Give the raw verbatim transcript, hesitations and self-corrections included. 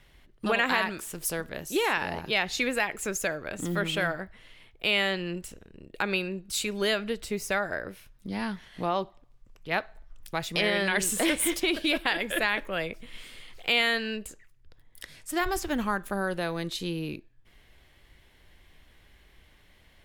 Little when I had acts of service. Yeah, yeah, yeah. She was acts of service mm-hmm. for sure. And I mean, she lived to serve. Yeah. Well, yep. That's why she married and, a narcissist. Yeah, exactly. And so that must have been hard for her though when she